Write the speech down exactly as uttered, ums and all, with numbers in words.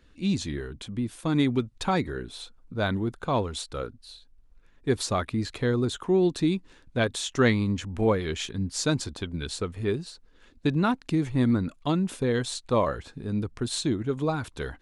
easier to be funny with tigers than with collar studs. If Saki's careless cruelty, that strange, boyish insensitiveness of his, did not give him an unfair start in the pursuit of laughter,